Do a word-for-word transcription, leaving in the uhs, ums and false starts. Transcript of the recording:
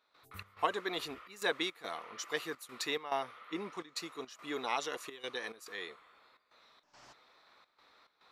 Heute bin ich in Isabeka und spreche zum Thema Innenpolitik und Spionageaffäre der N S A.